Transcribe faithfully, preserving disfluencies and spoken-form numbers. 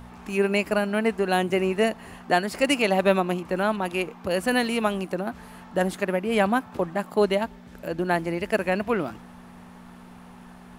තීරණය කරන්න ඕනේ දුලාංජනීද ධනුෂ්කද කියලා. හැබැයි මම හිතනවා මගේ පර්සනලි මම හිතනවා ධනුෂ්කට වැඩිය යමක් පොඩ්ඩක් හෝ දෙයක් දුලාංජනීට කරගන්න පුළුවන්.